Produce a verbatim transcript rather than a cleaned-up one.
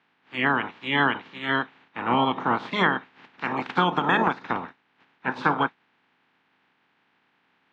here and here and here and all across here, and we filled them in with color. And so what